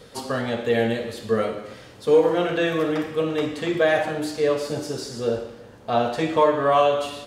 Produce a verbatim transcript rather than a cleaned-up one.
Spring up there and it was broke. So what we're going to do, we're going to need two bathroom scales since this is a, a two-car garage.